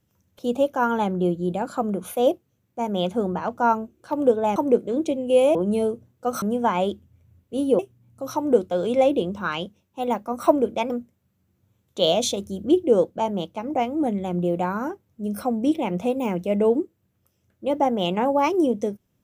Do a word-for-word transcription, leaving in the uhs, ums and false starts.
Khi thấy con làm điều gì đó không được phép, ba mẹ thường bảo con không được làm, không được đứng trên ghế, như con không như vậy. Ví dụ, con không được tự ý lấy điện thoại hay là con không được đánh. Trẻ sẽ chỉ biết được ba mẹ cấm đoán mình làm điều đó, nhưng không biết làm thế nào cho đúng. Nếu ba mẹ nói quá nhiều từ